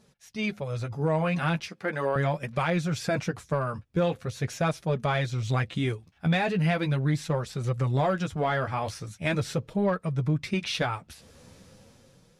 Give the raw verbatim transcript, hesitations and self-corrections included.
Stifel is a growing entrepreneurial, advisor-centric firm built for successful advisors like you. Imagine having the resources of the largest wirehouses and the support of the boutique shops.